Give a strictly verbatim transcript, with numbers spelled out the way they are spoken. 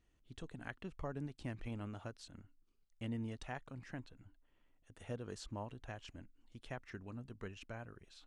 He took an active part in the campaign on the Hudson, and in the attack on Trenton, at the head of a small detachment, he captured one of the British batteries.